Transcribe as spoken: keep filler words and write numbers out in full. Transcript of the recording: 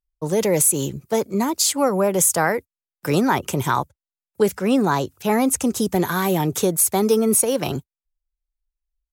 literacy, but not sure where to start? Greenlight can help. With Greenlight, parents can keep an eye on kids' spending and saving.